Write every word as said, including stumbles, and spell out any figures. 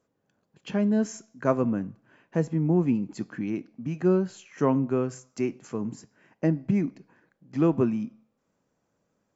China's government has been moving to create bigger stronger state firms and build globally